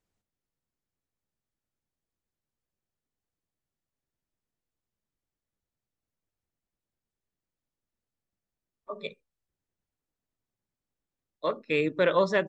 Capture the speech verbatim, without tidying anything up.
Ok, ok, pero o sea,